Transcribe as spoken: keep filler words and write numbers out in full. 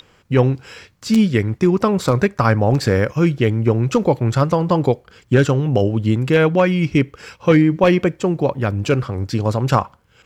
用枝形吊燈上的大蟒蛇去形容中國共產黨當局以一種無言嘅威脅去威逼中國人進行自我審查。